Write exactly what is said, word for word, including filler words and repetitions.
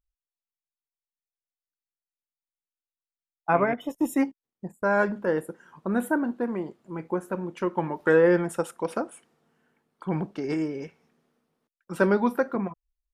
A ver, sí, sí, sí, está interesante. Honestamente me, me cuesta mucho como creer en esas cosas, como que, o sea, me gusta como